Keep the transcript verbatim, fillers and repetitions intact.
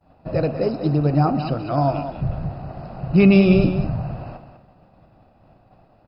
கருத்தை இதுவரை நாம் சொன்னோம். இனி